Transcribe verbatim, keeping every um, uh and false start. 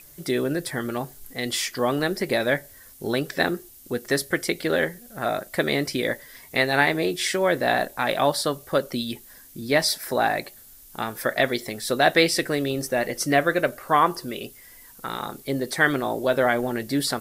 do in the terminal and strung them together, linked them with this particular uh, command here, and then I made sure that I also put the yes flag um, for everything. So that basically means that it's never going to prompt me um, in the terminal whether I want to do something